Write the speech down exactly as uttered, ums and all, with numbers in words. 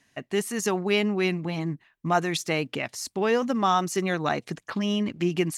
This is a win-win-win Mother's Day gift. Spoil the moms in your life with clean, vegan